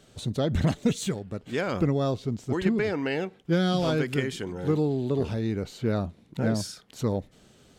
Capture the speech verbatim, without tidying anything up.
since I've been on the show, but yeah. it's been a while since the Where two you been, man? Yeah, on I, vacation, right? Little little hiatus, yeah. Nice. Yeah. So,